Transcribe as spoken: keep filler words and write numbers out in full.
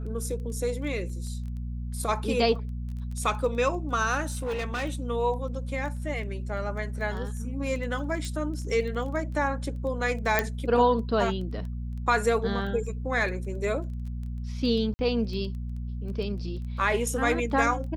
no ciclo seis meses. Só que, daí... só que o meu macho, ele é mais novo do que a fêmea. Então ela vai entrar ah. no cio e ele não vai estar no, ele não vai estar, tipo, na idade que pronto ainda fazer alguma ah. coisa com ela, entendeu? Sim, entendi. Entendi. Aí isso ah, vai me tá. dar um